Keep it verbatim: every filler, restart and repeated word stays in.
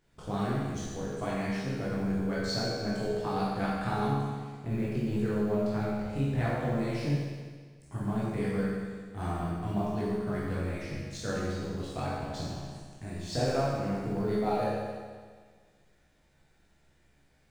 Klein. You can support it financially by going to the website mental pod dot com and making either a one-time PayPal donation or, my favorite, um, a monthly recurring donation starting as little as five bucks a month. And you set it up, you don't have to worry about it.